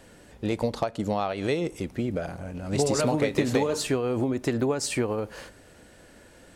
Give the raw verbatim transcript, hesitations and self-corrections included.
les contrats qui vont arriver et puis bah, l'investissement bon, là, qui a été fait. Le doigt sur, vous mettez le doigt sur